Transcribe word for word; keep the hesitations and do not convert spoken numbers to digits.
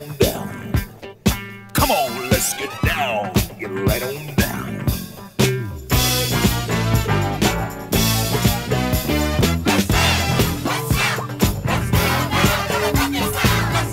down. Come on, let's get down. Get right on down.